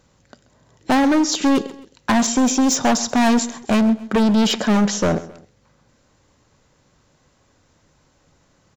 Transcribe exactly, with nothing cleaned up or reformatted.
Almond Street, Assisi Hospice and British Council.